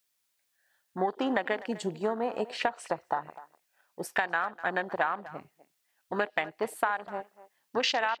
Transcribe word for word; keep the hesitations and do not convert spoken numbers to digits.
موتی نگر کی جھگیوں میں ایک شخص رہتا ہے۔ اس کا نام اننت رام ہے۔ عمر پینتیس سال ہے۔ وہ شراب